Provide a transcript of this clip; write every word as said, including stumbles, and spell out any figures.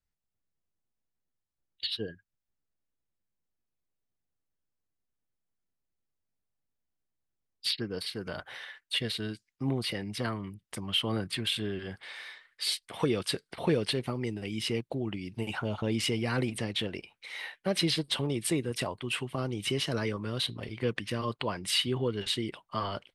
是。是的，是的，确实，目前这样怎么说呢？就是是会有这会有这方面的一些顾虑内和和一些压力在这里。那其实从你自己的角度出发，你接下来有没有什么一个比较短期或者是啊